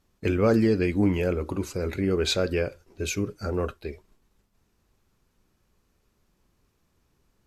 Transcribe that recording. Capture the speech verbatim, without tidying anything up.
El valle de Iguña lo cruza el río Besaya de sur a norte.